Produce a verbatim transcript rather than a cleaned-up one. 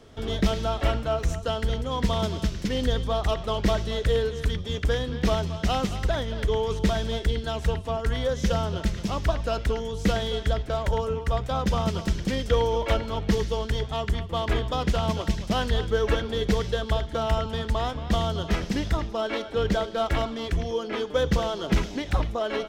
Me under understand me no man. Me never have nobody else to depend on. As time goes by, me in a sufferation. A patter two side like a old vagabond. Me door and no clothes, only a rip on me bottom. And everywhere me go, them a call me madman. Me have a little dagger and me only weapon. Me have a little